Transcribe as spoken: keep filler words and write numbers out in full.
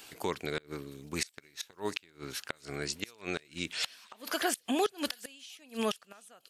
рекордно быстрые сроки, сказано, сделано. И... А вот как раз можно мы тогда еще немножко назад